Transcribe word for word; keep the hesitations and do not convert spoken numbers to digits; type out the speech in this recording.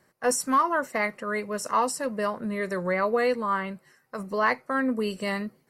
A smaller factory was also built near the railway line of Blackburn-Wigan